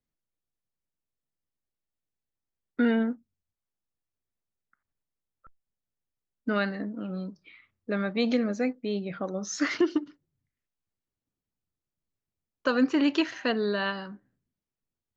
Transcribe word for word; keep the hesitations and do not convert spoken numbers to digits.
امم. وانا يعني لما بيجي المزاج بيجي خلاص. طب انت ليكي في ال